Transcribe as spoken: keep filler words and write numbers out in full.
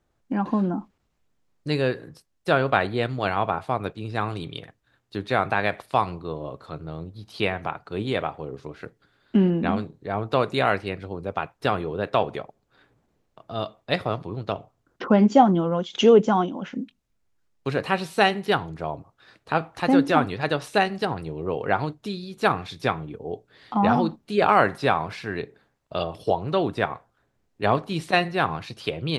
然后呢？那个酱油把淹没，然后把它放在冰箱里面，就这样大概放个可能一天吧，隔夜吧，或者说是，然嗯，后然后到第二天之后，你再把酱油再倒掉。呃，哎，好像不用倒，纯酱牛肉只有酱油是吗？不是，它是三酱，你知道吗？它它叫三酱。酱牛，它叫三酱牛肉。然后第一酱是酱油，然后哦第二酱是呃黄豆酱，然后第三酱是甜面。